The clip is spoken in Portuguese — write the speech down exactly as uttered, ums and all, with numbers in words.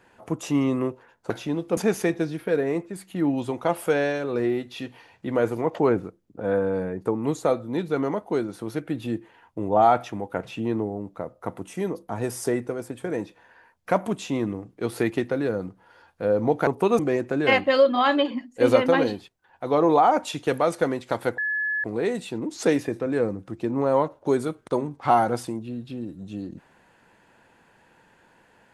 cappuccino. Cappuccino tem receitas diferentes que usam café, leite e mais alguma coisa. É, então, nos Estados Unidos é a mesma coisa. Se você pedir um latte, um mochaccino ou um ca- cappuccino, a receita vai ser diferente. Cappuccino, eu sei que é italiano. É, mocha, todas também é É, italiano. pelo nome, você já imagina. Exatamente. Agora, o latte, que é basicamente café com leite, não sei se é italiano, porque não é uma coisa tão rara assim de, de, de